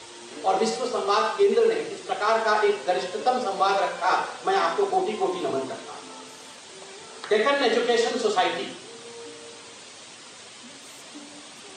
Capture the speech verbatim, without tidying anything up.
और विश्व संवाद केंद्र ने इस प्रकार का एक गरिष्ठतम संवाद रखा, मैं आपको कोटि कोटि नमन करता हूं। Deccan education society